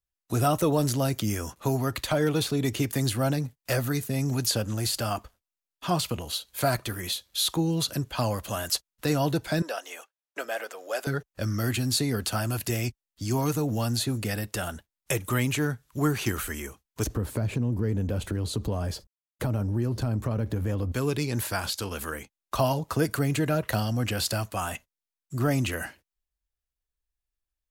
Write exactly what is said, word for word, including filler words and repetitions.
Without the ones like you, who work tirelessly to keep things running, everything would suddenly stop. Hospitals, factories, schools, and power plants, they all depend on you. No matter the weather, emergency, or time of day, you're the ones who get it done. At Grainger, we're here for you with professional-grade industrial supplies. Count on real-time product availability and fast delivery. Call, click Grainger dot com, or just stop by. Grainger,